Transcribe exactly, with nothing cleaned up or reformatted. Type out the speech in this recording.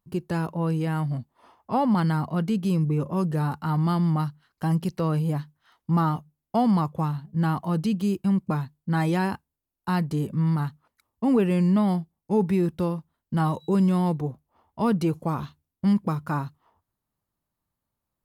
nkịta ọhịa ahụ. Ọ ma na ọ dịghị mgbe ọ ga-ama mma ka nkịta ọhịa, ma ọ makwa na ọ dịghị mkpa na ya adị mma. O nwere nnọọ obi ụtọ na onye ọ bụ. Ọ dịkwa mkpa ka